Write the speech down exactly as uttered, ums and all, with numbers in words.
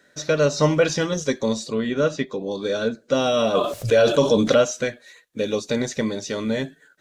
Máscaras son versiones deconstruidas y como de alta, de alto contraste de los tenis que mencioné.